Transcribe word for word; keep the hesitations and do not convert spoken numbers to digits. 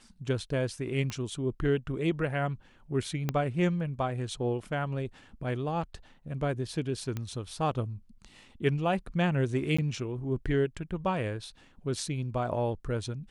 just as the angels who appeared to Abraham were seen by him and by his whole family, by Lot and by the citizens of Sodom. In like manner the angel who appeared to Tobias was seen by all present,